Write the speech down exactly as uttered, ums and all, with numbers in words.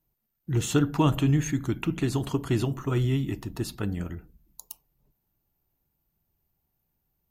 Le seul point tenu fut que toutes les entreprises employées étaient espagnoles.